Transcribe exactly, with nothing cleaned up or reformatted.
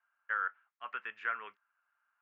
up at the general